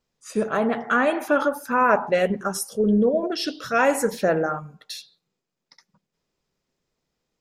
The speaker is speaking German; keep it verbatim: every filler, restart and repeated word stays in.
Für eine einfache Fahrt werden astronomische Preise verlangt.